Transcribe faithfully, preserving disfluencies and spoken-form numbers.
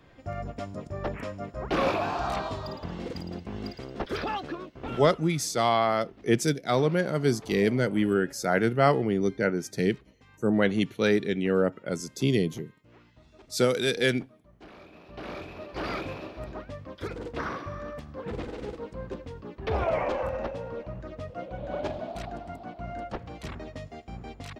What we saw, it's an element of his game that we were excited about when we looked at his tape from when he played in Europe as a teenager. So, and